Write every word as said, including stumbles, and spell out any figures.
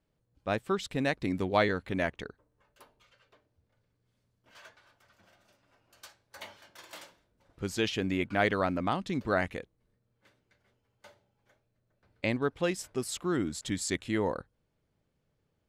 by first connecting the wire connector. Position the igniter on the mounting bracket and replace the screws to secure.